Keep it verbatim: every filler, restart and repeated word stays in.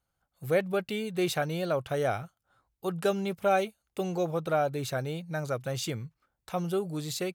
वेदवती दैसानि लावथाइया उद्गमनिफ्राय तुंगभद्रा दैसानि नांजाबनायसिम थामजौ गुजिसे